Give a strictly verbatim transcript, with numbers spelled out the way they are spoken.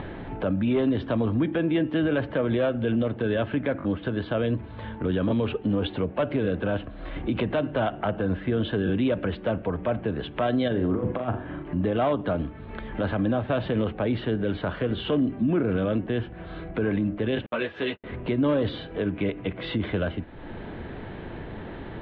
También estamos muy pendientes de la estabilidad del norte de África, como ustedes saben, lo llamamos nuestro patio de atrás, y que tanta atención se debería prestar por parte de España, de Europa, de la OTAN. Las amenazas en los países del Sahel son muy relevantes, pero el interés parece que no es el que exige la situación.